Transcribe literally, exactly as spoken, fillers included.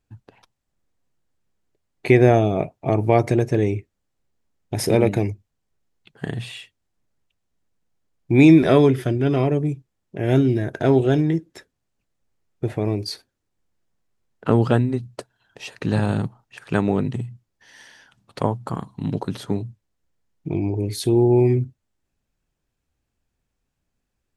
كده أربعة تلاتة ليا. أسألك مم. أنا. ماشي. مين أول فنان عربي غنى أو غنت في فرنسا؟ او غنت. شكلها شكلها مغنية. اتوقع ام كلثوم. أم كلثوم.